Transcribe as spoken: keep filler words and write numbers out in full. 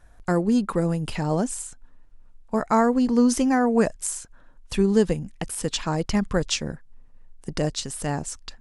Are we growing callous? Or are we losing our wits through living at such high temperature? The Duchess asked.